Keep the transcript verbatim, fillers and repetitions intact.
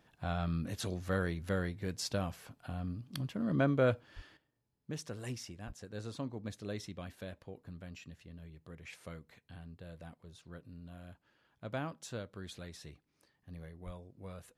Um, it's all very, very good stuff. Um, I'm trying to remember Mister Lacey, that's it. There's a song called Mister Lacey by Fairport Convention, if you know your British folk, and uh, that was written uh, about uh, Bruce Lacey. Anyway, well worth